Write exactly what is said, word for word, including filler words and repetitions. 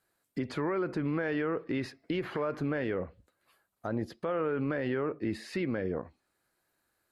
Its relative major is E-flat major, and its parallel major is C major.